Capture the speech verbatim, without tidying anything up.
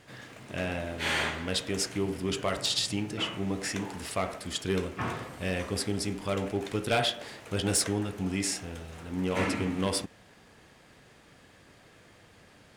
Uh, mas penso que houve duas partes distintas, uma que sim, que de facto o Estrela uh, conseguiu nos empurrar um pouco para trás, mas na segunda, como disse, uh, na minha ótica, no nosso